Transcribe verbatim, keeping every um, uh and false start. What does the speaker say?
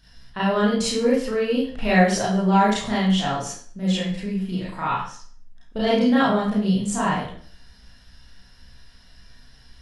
I wanted two or three pairs of the large clamshells, measuring three feet across, but I did not want the meat inside.